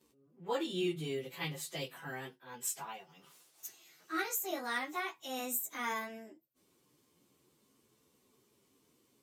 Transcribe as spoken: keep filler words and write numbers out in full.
what do you do to kind of stay current on styling? Honestly, a lot of that is um,